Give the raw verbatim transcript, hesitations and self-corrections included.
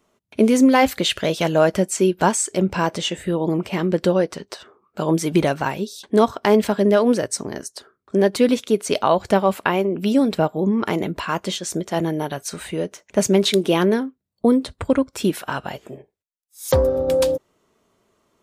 In diesem Live-Gespräch erläutert sie, was empathische Führung im Kern bedeutet, warum sie weder weich noch einfach in der Umsetzung ist. Und natürlich geht sie auch darauf ein, wie und warum ein empathisches Miteinander dazu führt, dass Menschen gerne und produktiv arbeiten.